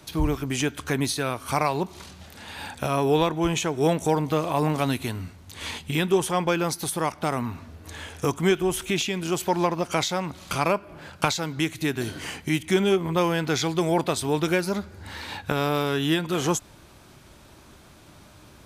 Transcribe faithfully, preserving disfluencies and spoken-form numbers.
республикалық бюджеттік комиссияға қаралып, олар бойынша оң қорынды алынған екен. Енді осыған байланысты сұрақтарым. Үкімет осы кешенді жоспарларды қашан қарап, қашан бекітеді? Өйткені мынау енді жылдың ортасы болды қазір. Енді жоспар